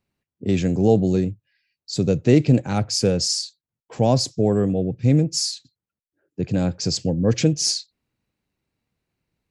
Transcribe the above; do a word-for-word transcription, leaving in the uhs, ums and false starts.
Asian globally, so that they can access cross-border mobile payments. They can access more merchants.